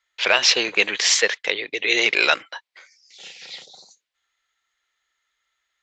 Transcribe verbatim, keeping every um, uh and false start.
Francia, yo quiero ir cerca, yo quiero ir a Irlanda.